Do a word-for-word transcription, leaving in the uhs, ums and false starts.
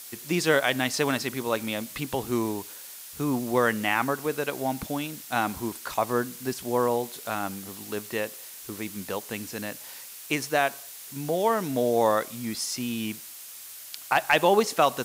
these are, and I say when I say people like me, I'm people who who were enamored with it at one point, um, who've covered this world, um, who've lived it, who've even built things in it, is that more and more you see, I, I've always felt that